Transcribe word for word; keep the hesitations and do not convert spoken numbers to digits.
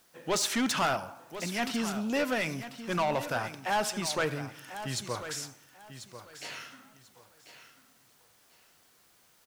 was futile, and yet he's living in all of that as he's writing these books.